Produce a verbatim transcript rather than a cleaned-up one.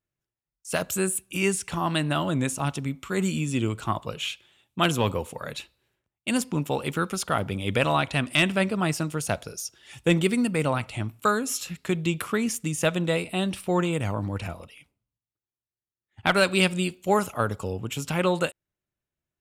Sepsis is common though, and this ought to be pretty easy to accomplish. Might as well go for it. In a spoonful, if you're prescribing a beta-lactam and vancomycin for sepsis, then giving the beta-lactam first could decrease the seven-day and forty-eight hour mortality. After that, we have the fourth article, which was titled